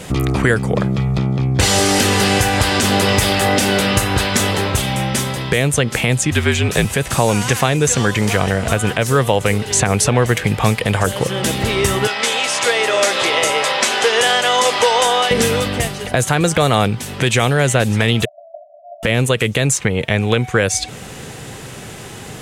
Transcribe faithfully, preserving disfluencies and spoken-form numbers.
queercore. Bands like Pansy Division and Fifth Column define this emerging genre as an ever-evolving sound somewhere between punk and hardcore. As time has gone on, the genre has had many bands like Against Me and Limp Wrist